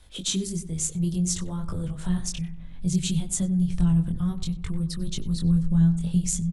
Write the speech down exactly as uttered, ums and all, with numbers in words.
She chooses this and begins to walk a little faster, as if she had suddenly thought of an object towards which it was worthwhile to hasten.